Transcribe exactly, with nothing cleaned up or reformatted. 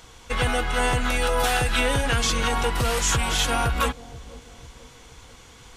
In a brand new wagon, now she hit the grocery shop.